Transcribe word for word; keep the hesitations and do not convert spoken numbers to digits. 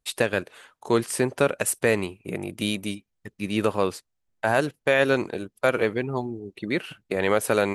اشتغل كول سنتر اسباني، يعني دي دي جديدة خالص. هل فعلا الفرق بينهم كبير؟ يعني مثلا